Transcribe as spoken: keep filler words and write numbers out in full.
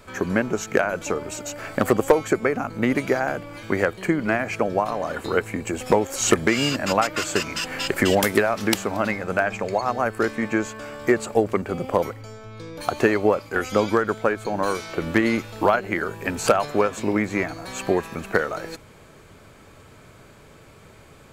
Tremendous guide services. And for the folks that may not need a guide, we have two national wildlife refuges, both Sabine and Lacassine. If you want to get out and do some hunting in the national wildlife refuges, it's open to the public. I tell you what, there's no greater place on earth to be right here in Southwest Louisiana, Sportsman's Paradise.